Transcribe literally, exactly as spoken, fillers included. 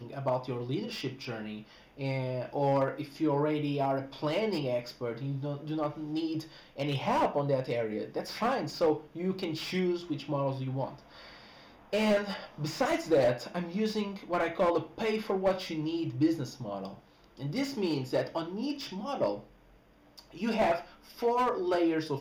about your leadership journey, uh, or if you already are a planning expert, you don't, do not need any help on that area, that's fine. So you can choose which models you want. And besides that, I'm using what I call a pay for what you need business model. And this means that on each model, you have four layers of